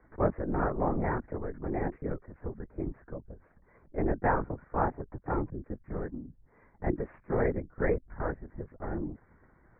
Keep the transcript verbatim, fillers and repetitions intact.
Was it not long afterward when Antiochus overcame Scopas in a battle fought at the fountains of Jordan, and destroyed a great part of his army?